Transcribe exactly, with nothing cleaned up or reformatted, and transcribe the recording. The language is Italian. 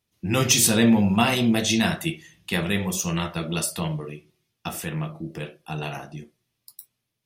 Non ci saremmo mai immaginati che avremmo suonato a Glastonbury, afferma Cooper alla radio.